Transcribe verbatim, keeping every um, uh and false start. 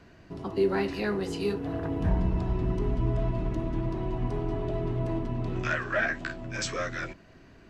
I'll be right here with you. Iraq, that's where I got